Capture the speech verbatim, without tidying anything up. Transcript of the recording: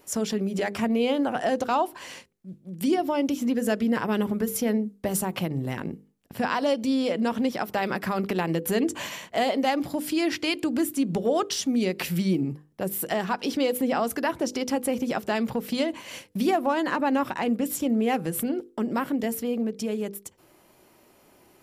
Social-Media-Kanälen äh, drauf. Wir wollen dich, liebe Sabine, aber noch ein bisschen besser kennenlernen. Für alle, die noch nicht auf deinem Account gelandet sind. Äh, in deinem Profil steht, du bist die Brotschmier-Queen. Das äh, habe ich mir jetzt nicht ausgedacht, das steht tatsächlich auf deinem Profil. Wir wollen aber noch ein bisschen mehr wissen und machen deswegen mit dir jetzt